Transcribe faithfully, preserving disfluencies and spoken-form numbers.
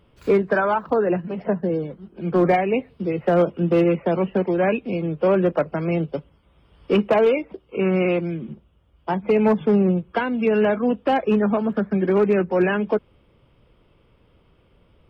el trabajo de las mesas de rurales, de, de desarrollo rural en todo el departamento. Esta vez eh, hacemos un cambio en la ruta y nos vamos a San Gregorio de Polanco.